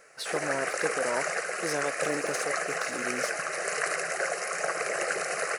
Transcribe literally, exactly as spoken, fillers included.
La sua morte però pesava trentasette chili.